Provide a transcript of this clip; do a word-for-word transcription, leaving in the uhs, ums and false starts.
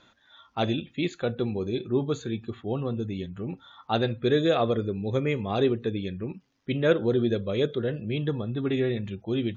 அதில் ஃபீஸ் கட்டும்போது ரூபஸ்ரீக்கு ஃபோன் வந்தது என்றும் அதன் பிறகு அவரது முகமே மாறிவிட்டது என்றும் பின்னர் ஒருவித பயத்துடன் மீண்டும் வந்துவிடுகிறேன் என்று கூறிவிட்டு